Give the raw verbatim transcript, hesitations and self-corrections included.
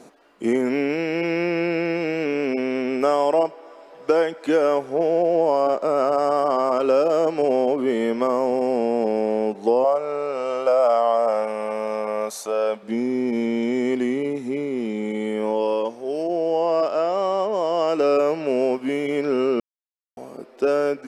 إن ربك هو أعلم بمن ضل عن سبيله وهو أعلم بالمهتدين.